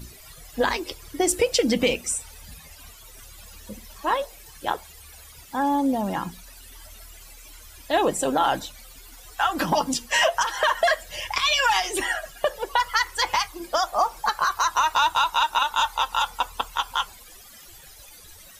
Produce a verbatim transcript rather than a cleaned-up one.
like this picture depicts. Hi, yep, and there we are. Oh, it's so large. Oh God. Anyways, that's a handful.